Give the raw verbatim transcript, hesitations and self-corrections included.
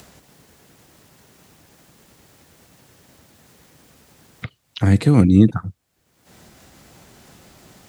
Ay, qué bonito.